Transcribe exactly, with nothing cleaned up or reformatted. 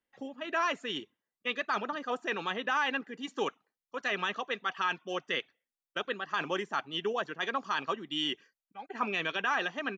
พูฟให้ได้สิไงก็ตามก็ต้องให้เขาเซ็นออกมาให้ได้นั่นคือที่สุดเข้าใจไหมเขาเป็นประธานโปรเจกต์แล้วเป็นประธานบริษัทนี้ด้วยสุดท้ายก็ต้องผ่านเขาอยู่ดีน้องไปทำไงมาก็ได้แล้วให้มัน